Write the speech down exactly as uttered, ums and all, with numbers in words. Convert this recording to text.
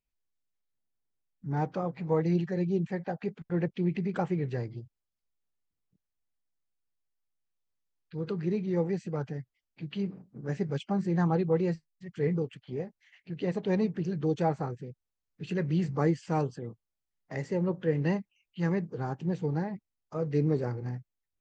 ना तो आपकी बॉडी हील करेगी, इनफैक्ट आपकी प्रोडक्टिविटी भी काफी गिर जाएगी। तो वो तो गिरेगी, ऑब्वियस सी बात है। क्योंकि वैसे बचपन से ही ना हमारी बॉडी ऐसे ट्रेंड हो चुकी है। क्योंकि ऐसा तो है नहीं पिछले दो चार साल से, पिछले बीस बाईस साल से हो ऐसे हम लोग ट्रेंड है कि हमें रात में सोना है और दिन में जागना है।